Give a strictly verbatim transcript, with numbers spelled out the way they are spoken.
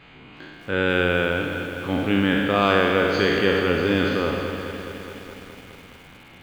É, cumprimentar e agradecer aqui a presença